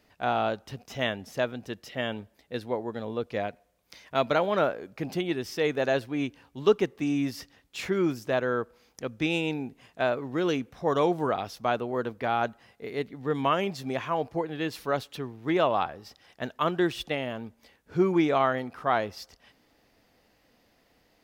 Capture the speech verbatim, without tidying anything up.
uh, to ten. seven to ten is what we're going to look at. Uh, but I want to continue to say that as we look at these truths that are being uh, really poured over us by the Word of God, it reminds me how important it is for us to realize and understand who we are in Christ.